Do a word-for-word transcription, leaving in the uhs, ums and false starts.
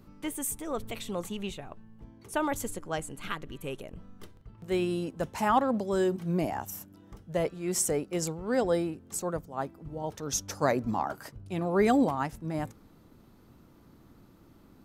this is still a fictional T V show. Some artistic license had to be taken. The, the powder blue myth that you see is really sort of like Walter's trademark. In real life, meth